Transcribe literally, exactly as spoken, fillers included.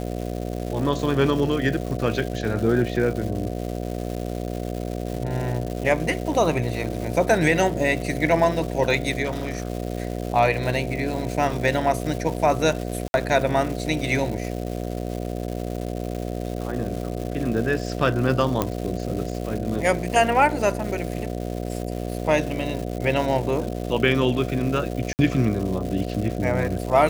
Ondan sonra Venom onu gidip kurtaracakmış herhalde. Öyle bir şeyler dönüyordu. Hmm. Ya Deadpool'da da benzeyebilir. Zaten Venom e, çizgi romanda Thor'a giriyormuş. Iron Man'e giriyormuş. Şu an Venom aslında çok fazla süper kahramanın içine giriyormuş. Aynen. Filmde de Spider-Man'e daha mantıklı oldu zaten. Spider-Man. Ya bir tane vardı zaten böyle film. Spider-Man'in Venom olduğu. Tobey'in olduğu filmde üçüncü filminde mi vardı? İkinci filmde evet, mi? Var